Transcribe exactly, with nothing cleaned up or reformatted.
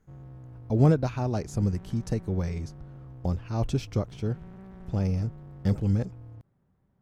I wanted to highlight some of the key takeaways on how to structure, plan, implement,